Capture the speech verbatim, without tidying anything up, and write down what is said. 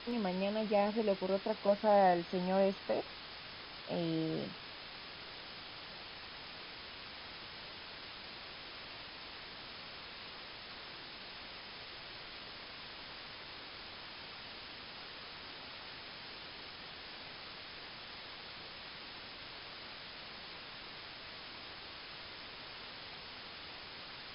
y mañana ya se le ocurrió otra cosa al señor este. Eh,